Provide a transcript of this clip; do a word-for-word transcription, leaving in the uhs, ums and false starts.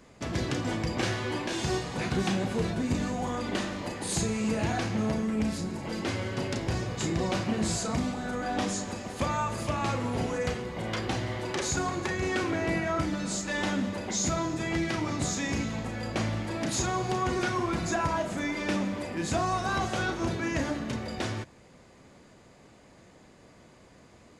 Could never be the one to say you had no reason to want me somewhere else, far, far away. Someday you may understand, someday you will see, that someone who would die for you is all I've ever been.